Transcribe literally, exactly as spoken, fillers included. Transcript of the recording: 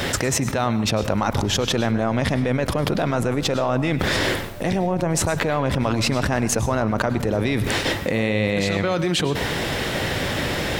להתקס איתם, לשאול אותם מה התחושות שלהם להיום, איך הם באמת רואים, אתה יודע, מהזווית של האוהדים, איך הם רואים את המשחק היום, איך הם מרגישים אחרי הניצחון על מכבי תל אביב. יש הרבה אוהדים שרות...